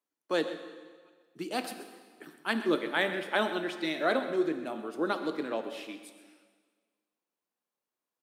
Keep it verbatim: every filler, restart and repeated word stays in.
But the ex, I'm looking. I under, I don't understand, or I don't know the numbers. We're not looking at all the sheets.